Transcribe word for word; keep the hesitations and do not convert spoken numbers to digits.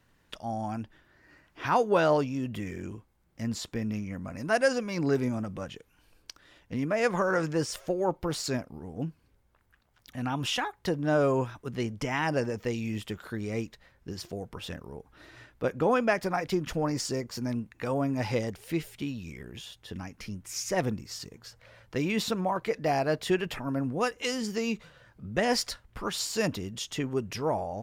on how well you do in spending your money. And that doesn't mean living on a budget. And you may have heard of this four percent rule. And I'm shocked to know the data that they use to create this four percent rule. But going back to nineteen twenty-six and then going ahead fifty years to nineteen seventy-six, they used some market data to determine what is the best percentage to withdraw